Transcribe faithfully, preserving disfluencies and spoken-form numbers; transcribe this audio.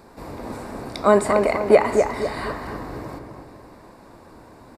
One second. One second. Yes. yes.